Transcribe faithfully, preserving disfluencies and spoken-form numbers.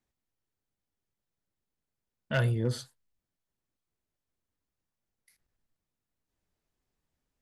Ay, Dios.